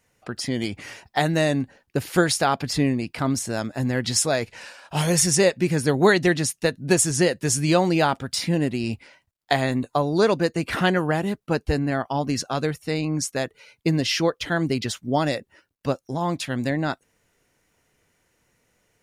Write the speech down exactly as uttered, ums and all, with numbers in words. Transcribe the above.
opportunity. And then the first opportunity comes to them and they're just like, oh, this is it, because they're worried. They're just that this is it. This is the only opportunity. And a little bit, they kind of read it, but then there are all these other things that in the short term, they just want it. But long term, they're not